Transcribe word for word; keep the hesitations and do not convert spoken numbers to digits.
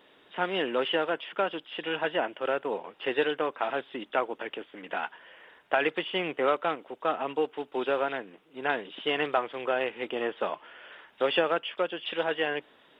삼 일 러시아가 추가 조치를 하지 않더라도 제재를 더 가할 수 있다고 밝혔습니다. 달리프싱 백악관 국가안보부 보좌관은 이날 씨엔엔 방송과의 회견에서 러시아가 추가 조치를 하지 않을